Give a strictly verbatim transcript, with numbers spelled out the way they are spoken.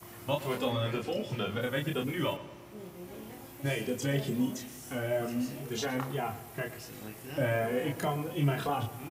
Wat wordt dan de volgende? Weet je dat nu al? Nee, dat weet je niet. Um, er zijn, ja, kijk, uh, ik kan in mijn glazen